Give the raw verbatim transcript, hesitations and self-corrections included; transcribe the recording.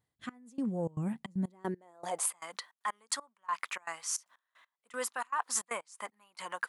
Hansi wore, as Madame Mel had said, a little black dress. It was perhaps this that made her look